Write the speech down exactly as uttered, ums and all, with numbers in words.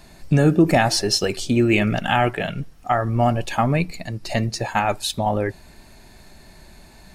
Noble gases like helium and argon are monatomic and tend to have smaller